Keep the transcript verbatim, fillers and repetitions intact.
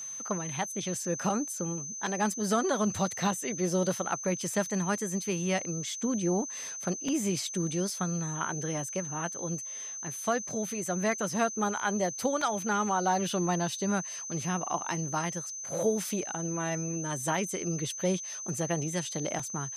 Willkommen, ein herzliches Willkommen zu einer ganz besonderen Podcast-Episode von Upgrade Yourself, denn heute sind wir hier im Studio von Easy Studios von Andreas Gebhardt und ein Vollprofi ist am Werk, das hört man an der Tonaufnahme alleine schon meiner Stimme und ich habe auch ein weiteres Profi an meiner Seite im Gespräch und sage an dieser Stelle erstmal